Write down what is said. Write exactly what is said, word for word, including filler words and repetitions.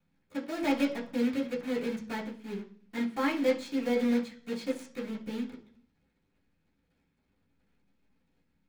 Suppose I get acquainted with her in spite of you, and find that she very much wishes to be painted.